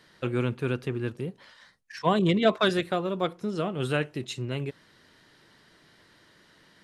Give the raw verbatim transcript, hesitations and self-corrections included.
görüntü üretebilir diye. Şu an yeni yapay zekâlara baktığın zaman özellikle Çin'den ge